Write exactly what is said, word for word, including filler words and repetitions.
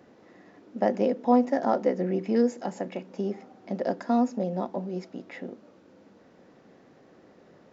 But they pointed out that the reviews are subjective and the accounts may not always be true.